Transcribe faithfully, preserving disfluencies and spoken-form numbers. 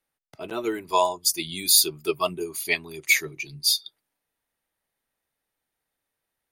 Another involves the use of the Vundo family of Trojans.